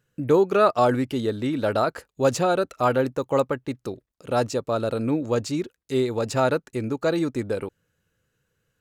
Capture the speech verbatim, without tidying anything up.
ಡೋಗ್ರಾ ಆಳ್ವಿಕೆಯಲ್ಲಿ ಲಡಾಖ್ ವಝಾರತ್ ಆಡಳಿತಕ್ಕೊಳಪಟ್ಟಿತ್ತು, ರಾಜ್ಯಪಾಲರನ್ನು ವಜೀರ್ ಎ ವಝಾರತ್ ಎಂದು ಕರೆಯುತ್ತಿದ್ದರು.